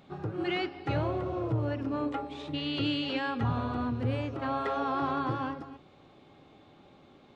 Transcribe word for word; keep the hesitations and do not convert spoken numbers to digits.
मृत्योर्मुक्षीयमामृतात्।